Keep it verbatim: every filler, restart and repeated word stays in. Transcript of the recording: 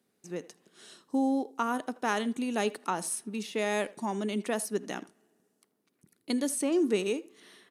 with, who are apparently like us. We share common interests with them. In the same way,